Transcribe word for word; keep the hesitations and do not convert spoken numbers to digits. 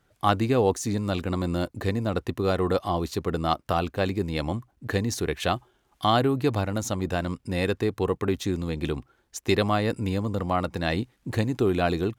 അധിക ഓക്സിജൻ നൽകണമെന്ന് ഖനി നടത്തിപ്പുകാരോട് ആവശ്യപ്പെടുന്ന താൽക്കാലിക നിയമം ഖനി സുരക്ഷ, ആരോഗ്യ ഭരണ സംവിധാനം നേരത്തെ പുറപ്പെടുവിച്ചിരുന്നുവെങ്കിലും സ്ഥിരമായ നിയമനിർമ്മാണത്തിനായി ഖനി തൊഴിലാളികൾ